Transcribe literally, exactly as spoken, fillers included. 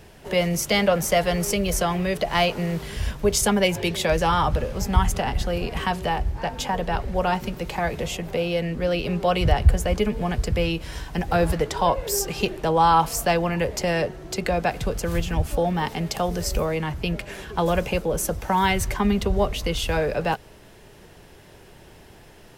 And stand on seven, sing your song, move to eight, and which some of these big shows are, but it was nice to actually have that that chat about what I think the character should be and really embody that, because they didn't want it to be an over-the-tops, hit the laughs. They wanted it to, to go back to its original format and tell the story, and I think a lot of people are surprised coming to watch this show about